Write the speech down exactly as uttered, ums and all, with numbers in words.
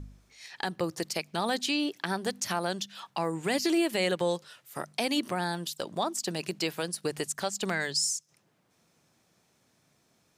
And both the technology and the talent are readily available for any brand that wants to make a difference with its customers.